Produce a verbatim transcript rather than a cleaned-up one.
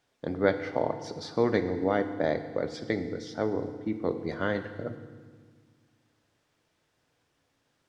in red shorts is holding a white bag while sitting with several people behind her.